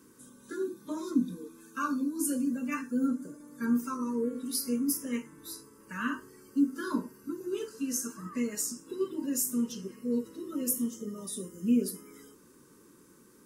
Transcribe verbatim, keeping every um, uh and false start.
tampando a luz ali da garganta, para não falar outros termos técnicos, tá? Então, no momento que isso acontece, todo o restante do corpo, todo o restante do nosso organismo